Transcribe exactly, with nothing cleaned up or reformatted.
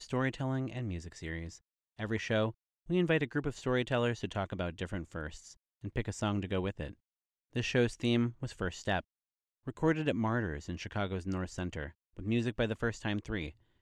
storytelling, and music series. Every show, we invite a group of storytellers to talk about different firsts and pick a song to go with it. This show's theme was First Step, recorded at Martyrs in Chicago's North Center, with music by the First Time Three,